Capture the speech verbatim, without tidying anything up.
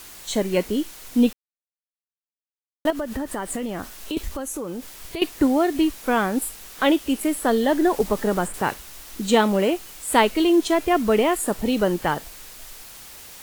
शर्यती निकालबद्ध चाचण्या इथपासून ते टूर दी फ्रान्स आणि तिचे संलग्न उपक्रम असतात, ज्यामुळे सायकलिंगच्या त्या बड्या सफरी बनतात.